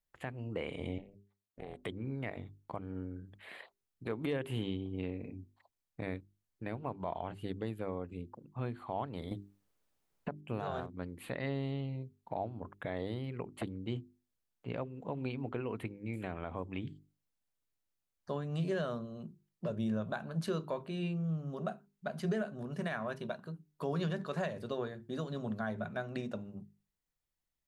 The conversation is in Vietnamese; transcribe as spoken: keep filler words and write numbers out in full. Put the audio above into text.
chắc để, để tính nhỉ. Còn rượu bia thì ờ, nếu mà bỏ thì bây giờ thì cũng hơi khó nhỉ. Chắc Đúng rồi. là mình sẽ có một cái lộ trình đi. Thì ông ông nghĩ một cái lộ trình như nào là hợp lý? Tôi nghĩ là bởi vì là bạn vẫn chưa có cái muốn, bạn bạn chưa biết bạn muốn thế nào ấy, thì bạn cứ cố nhiều nhất có thể cho tôi. Ví dụ như một ngày bạn đang đi tầm